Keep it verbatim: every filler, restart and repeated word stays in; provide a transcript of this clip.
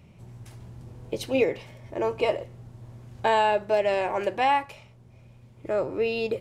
It's weird. I don't get it. Uh, but uh, on the back, you know, read